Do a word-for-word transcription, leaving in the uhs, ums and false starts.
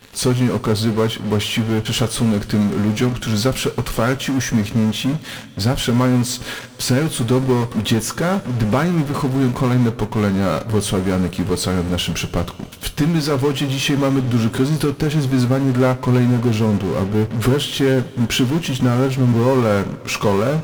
co dzień okazywać właściwy szacunek tym ludziom, którzy zawsze otwarci, uśmiechnięci, zawsze mając w sercu dobro dziecka, dbają i wychowują kolejne pokolenia wrocławianek i wrocławian w naszym przypadku. W tym zawodzie dzisiaj mamy duży kryzys, to też jest wyzwanie dla kolejnego rządu, aby wreszcie przywrócić należną rolę szkole,